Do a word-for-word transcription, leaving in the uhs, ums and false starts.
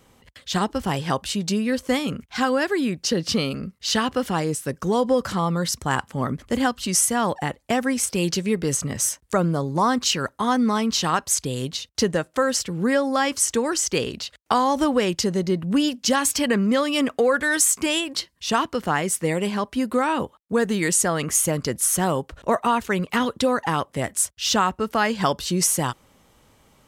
Shopify helps you do your thing, however you cha-ching. Shopify is the global commerce platform that helps you sell at every stage of your business. From the launch your online shop stage to the first real-life store stage, all the way to the did we just hit a million orders stage. Shopify's there to help you grow. Whether you're selling scented soap or offering outdoor outfits, Shopify helps you sell.